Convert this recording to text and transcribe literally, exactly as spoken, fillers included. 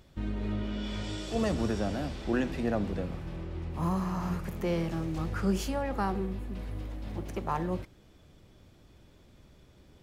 꿈의 무대잖아요. 올림픽이란 무대가. 아, 그때는 막 그 희열감 어떻게 말로